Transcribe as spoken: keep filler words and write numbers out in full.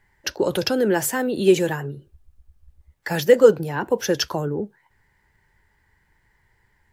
otoczonym lasami i jeziorami. Każdego dnia po przedszkolu